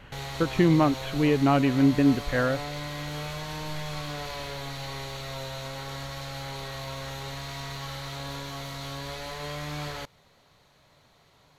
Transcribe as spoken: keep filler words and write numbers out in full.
For two months we had not even been to Paris.